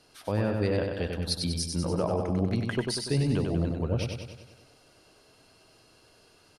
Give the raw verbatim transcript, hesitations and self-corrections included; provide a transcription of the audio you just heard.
Feuerwehr, Rettungsdiensten oder Automobilclubs Behinderungen oder